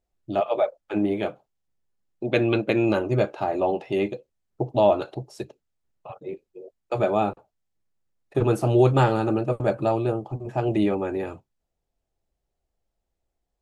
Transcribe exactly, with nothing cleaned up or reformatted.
แล้วก็แบบมันมีกับมันเป็นมันเป็นหนังที่แบบถ่ายลองเทคทุกตอนอะทุกสิบตอนนี้ก็แบบว่าคือมันสมูทมากนะแล้วมันก็แบบเล่าเรื่องค่อนข้างดีประมาณเนี้ยครับ